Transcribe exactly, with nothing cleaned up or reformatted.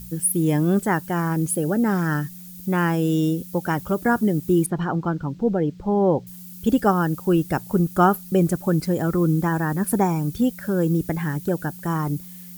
เสียงจากการเสวนาในโอกาสครบรอบหนึ่งปีสภาองค์กรของผู้บริโภคพิธีกรคุยกับคุณก๊อฟเบญจพลเชยอรุณดารานักแสดงที่เคยมีปัญหาเกี่ยวกับการ